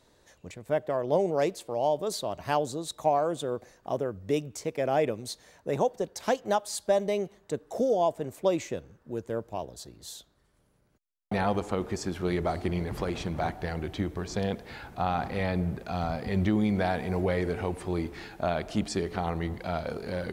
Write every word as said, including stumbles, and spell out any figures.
which affect our loan rates for all of us on houses, cars, or other big-ticket items. They hope to tighten up spending to cool off inflation with their policies. Now the focus is really about getting inflation back down to two percent uh, and uh, and doing that in a way that hopefully uh, keeps the economy uh, uh,